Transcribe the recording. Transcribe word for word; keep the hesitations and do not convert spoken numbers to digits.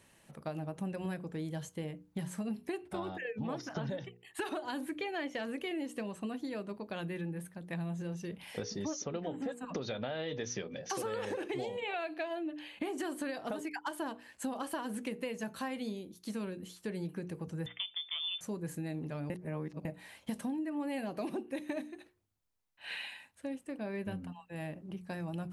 とかなんかとんでもないこと言い出して、いや、そのペットホテルまず預け、そう、預けないし、預けにしてもその費用どこから出るんですかって話だし。私、それもペットじゃないですよね。それ意味わかんない。え、じゃあそれ私が朝、そう、朝預けて、じゃあ帰りに引き取る、引き取りに行くってことです。そうですね、みたいな。いや、とんでもねえなと思って。そういう人が上だったので、理解はなく